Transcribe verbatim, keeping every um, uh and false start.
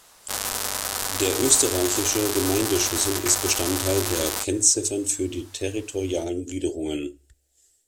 Der österreichische Gemeindeschlüssel ist Bestandteil der Kennziffern für die territorialen Gliederungen.